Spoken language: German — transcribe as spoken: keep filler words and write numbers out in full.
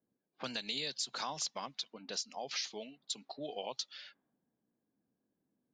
Von der Nähe zu Karlsbad und dessen Aufschwung zum Kurort